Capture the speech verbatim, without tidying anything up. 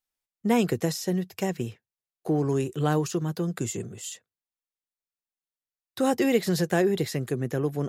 Näinkö tässä nyt kävi? Kuului lausumaton kysymys. tuhatyhdeksänsataayhdeksänkymmentäluvun